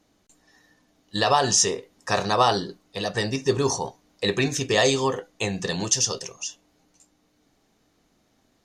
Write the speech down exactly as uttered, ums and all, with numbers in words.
La Valse, Carnaval, El aprendiz de brujo, El príncipe Igor, entre muchos otros.